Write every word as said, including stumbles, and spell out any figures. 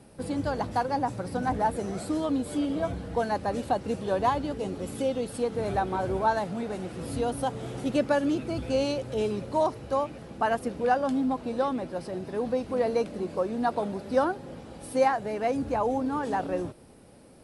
por ciento de las cargas las personas las hacen en su domicilio con la tarifa triple horario, que entre cero y siete de la madrugada es muy beneficiosa y que permite que el costo para circular los mismos kilómetros entre un vehículo eléctrico y una combustión sea de veinte a uno la reducción.